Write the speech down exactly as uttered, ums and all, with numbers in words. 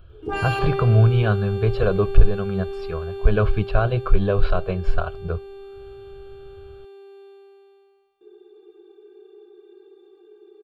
Altri comuni hanno invece la doppia denominazione, quella ufficiale e quella usata in sardo.